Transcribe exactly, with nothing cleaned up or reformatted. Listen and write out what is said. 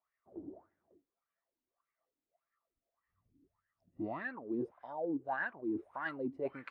Yeah, with all that, we've finally taken